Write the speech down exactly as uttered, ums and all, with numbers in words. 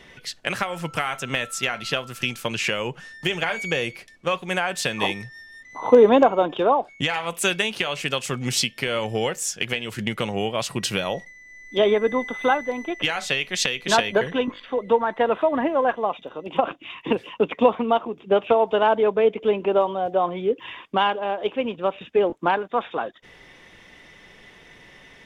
En dan gaan we over praten met ja, diezelfde vriend van de show, Wim Ruitenbeek. Welkom in de uitzending. Goedemiddag, dankjewel. Ja, wat uh, denk je als je dat soort muziek uh, hoort? Ik weet niet of je het nu kan horen, als het goed is wel. Ja, je bedoelt de fluit, denk ik? Ja, zeker, zeker, nou, zeker. Dat klinkt door mijn telefoon heel erg lastig. Want ik dacht, het klopt, maar goed, dat zal op de radio beter klinken dan, uh, dan hier. Maar uh, ik weet niet wat ze speelt, maar het was fluit.